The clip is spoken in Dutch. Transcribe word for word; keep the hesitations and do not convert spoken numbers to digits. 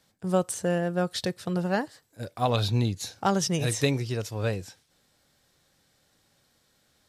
Wat, uh, welk stuk van de vraag? Uh, alles niet. Alles niet. Ik denk dat je dat wel weet.